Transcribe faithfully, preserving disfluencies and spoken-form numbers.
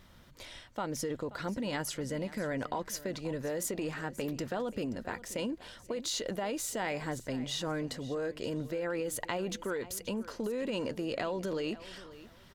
Pharmaceutical company AstraZeneca and Oxford University have been developing the vaccine, which they say has been shown to work in various age groups, including the elderly.